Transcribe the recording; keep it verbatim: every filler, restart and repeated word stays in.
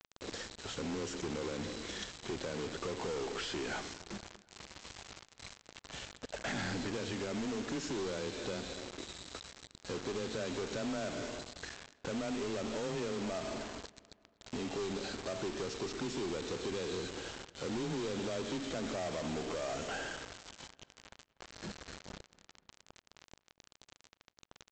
jossa myöskin olen pitänyt kokouksia. Pitäisikö minun kysyä, että pidetäänkö tämä, tämän illan ohjelma, niin kuin papit joskus kysyvät, että pidetään lyhyen vai pitkän kaavan mukaan?